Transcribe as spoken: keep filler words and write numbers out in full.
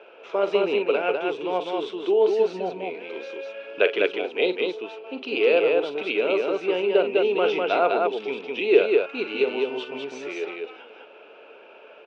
fazem lembrar dos nossos doces momentos, daqueles momentos em que éramos crianças e ainda nem imaginávamos que um dia iríamos nos conhecer.